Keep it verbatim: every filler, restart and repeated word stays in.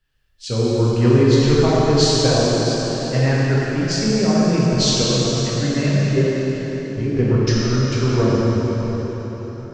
So Virgilius took off his spells, and after feasting the army and bestowing every man a gift, made them return to Rome.